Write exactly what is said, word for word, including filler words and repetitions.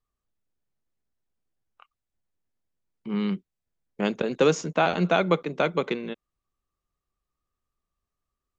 امم. يعني انت انت بس انت انت عاجبك انت عاجبك ان